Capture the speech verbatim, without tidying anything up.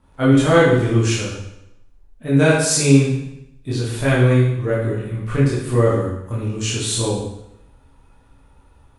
I retired with Ilyusha, and that scene is a family record imprinted forever on Ilyusha's soul.